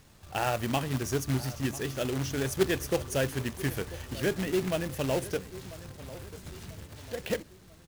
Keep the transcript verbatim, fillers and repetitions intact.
Ah, wie mache ich denn das jetzt? Muss ich die jetzt echt alle umstellen? Es wird jetzt doch Zeit für die Pfiffe. Ich werde mir irgendwann im Verlauf der... der Camp